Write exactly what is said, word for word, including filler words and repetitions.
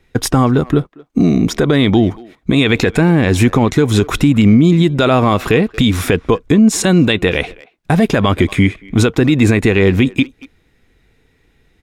La petite enveloppe, là, hum, c'était bien beau. Mais avec le temps, à ce compte-là vous a coûté des milliers de dollars en frais, puis vous ne faites pas une scène d'intérêt. Avec la banque Q, vous obtenez des intérêts élevés et